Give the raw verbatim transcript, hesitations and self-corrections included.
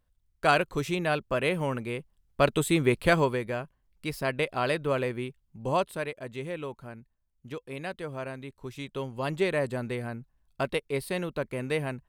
ਘਰ ਖੁਸ਼ੀ ਨਾਲ ਭਰੇ ਹੋਣਗੇ ਪਰ ਤੁਸੀਂ ਵੇਖਿਆ ਹੋਵੇਗਾ ਕਿ ਸਾਡੇ ਆਲੇ ਦੁਆਲੇ ਵੀ ਬਹੁਤ ਸਾਰੇ ਅਜਿਹੇ ਲੋਕ ਹਨ ਜੋ ਇਨ੍ਹਾਂ ਤਿਉਹਾਰਾਂ ਦੀ ਖੁਸ਼ੀ ਤੋਂ ਵਾਂਝੇ ਰਹਿ ਜਾਂਦੇ ਹਨ ਅਤੇ ਇਸੇ ਨੂੰ ਤਾਂ ਕਹਿੰਦੇ ਹਨ